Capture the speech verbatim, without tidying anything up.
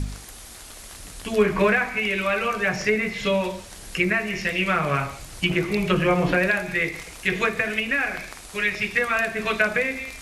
tuvo el coraje y el valor de hacer eso que nadie se animaba y que juntos llevamos adelante, que fue terminar con el sistema de F J P